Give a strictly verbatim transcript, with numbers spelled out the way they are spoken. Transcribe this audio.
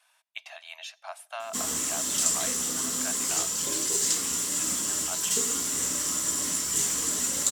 Italienische Pasta, asiatischer Reis, skandinavische Küche, französische